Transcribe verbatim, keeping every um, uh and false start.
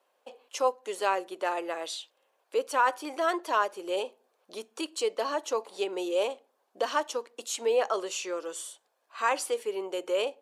çok güzel giderler ve tatilden tatile gittikçe daha çok yemeye, daha çok içmeye alışıyoruz. Her seferinde de